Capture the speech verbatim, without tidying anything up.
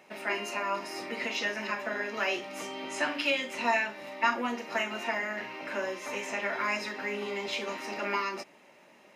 at a friend's house because she doesn't have her lights. Some kids have not wanted to play with her because they said her eyes are green and she looks like a monster.